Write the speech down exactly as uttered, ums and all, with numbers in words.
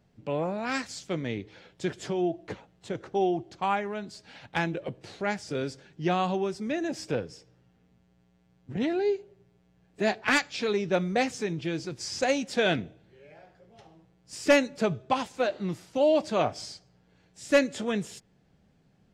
blasphemy to talk, to call tyrants and oppressors Yahweh's ministers. Really? They're actually the messengers of Satan. Yeah, come on. Sent to buffet and thwart us. Sent to ins-